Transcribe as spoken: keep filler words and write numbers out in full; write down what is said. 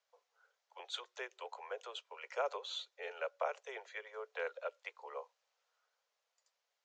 Consulte documentos publicados en la parte inferior del artículo.